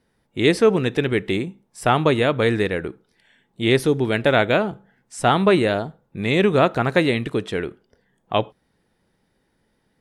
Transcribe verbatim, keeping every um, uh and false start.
ఏసోబు నెత్తినబెట్టి సాంబయ్య బయలుదేరాడు. ఏసోబు వెంటరాగా సాంబయ్య నేరుగా కనకయ్య ఇంటికొచ్చాడు.